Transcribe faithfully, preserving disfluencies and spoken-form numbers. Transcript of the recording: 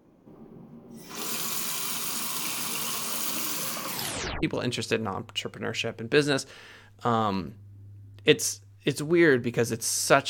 People interested in entrepreneurship and business. Um, it's it's weird because it's such